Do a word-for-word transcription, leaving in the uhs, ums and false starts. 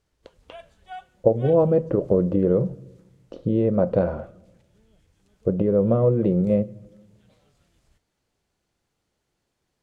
Obwo me tuko odilo tye matar odilo ma olinge.